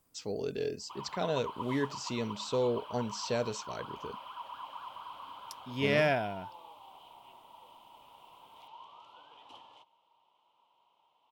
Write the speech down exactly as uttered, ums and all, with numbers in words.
successful it is, it's kind of weird to see him so unsatisfied with it. Yeah. You know?